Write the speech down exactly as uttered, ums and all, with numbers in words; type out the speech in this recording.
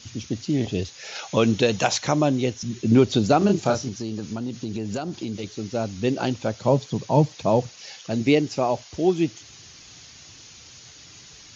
spezifisch ist. Und äh, das kann man jetzt nur zusammenfassend sehen. Man nimmt den Gesamtindex und sagt, wenn ein Verkaufsdruck auftaucht, dann werden zwar auch positiv